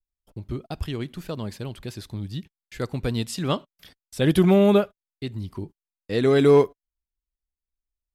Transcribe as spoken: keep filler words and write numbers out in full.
on peut a priori tout faire dans Excel, en tout cas c'est ce qu'on nous dit. Je suis accompagné de Sylvain. Salut tout le monde. Et de Nico. Hello, hello.